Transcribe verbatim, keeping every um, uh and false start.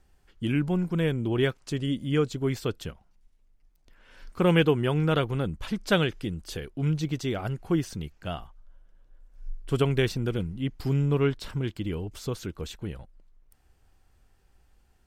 일본군의 노략질이 이어지고 있었죠. 그럼에도 명나라군은 팔짱을 낀 채 움직이지 않고 있으니까 조정 대신들은 이 분노를 참을 길이 없었을 것이고요.